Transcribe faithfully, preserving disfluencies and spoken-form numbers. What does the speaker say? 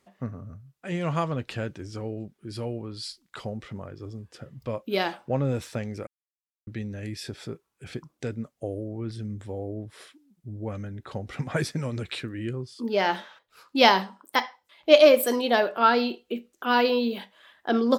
Mm-hmm. You know, having a kid is all is always compromise, isn't it? But yeah, one of the things that would be nice if it if it didn't always involve women compromising on their careers. Yeah, yeah, it is, and you know, I I am